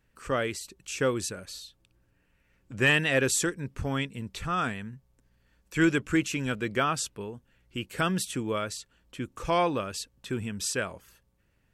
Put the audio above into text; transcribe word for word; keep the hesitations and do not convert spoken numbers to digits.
Christ chose us. Then at a certain point in time, through the preaching of the gospel, he comes to us to call us to himself.